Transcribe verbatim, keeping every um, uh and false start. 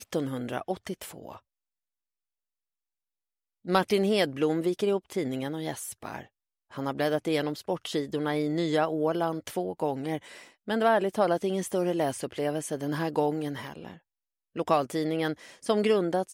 nittonhundraåttiotvå. Martin Hedblom viker ihop tidningen och gäspar. Han har bläddrat igenom sportsidorna i Nya Åland två gånger, men det var ärligt talat ingen större läsupplevelse den här gången heller. Lokaltidningen, som grundats